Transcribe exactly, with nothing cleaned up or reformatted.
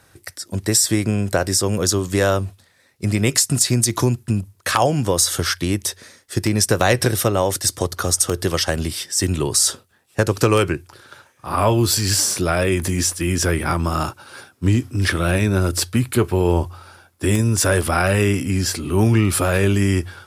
Und deswegen da ich sagen, also wer in die nächsten zehn Sekunden kaum was versteht, für den ist der weitere Verlauf des Podcasts heute wahrscheinlich sinnlos. Herr Doktor Leubel. Aus ist Leid ist dieser Jammer, mitten Schreiner Zbickerbo, denn sei Weih ist Lungelfeili,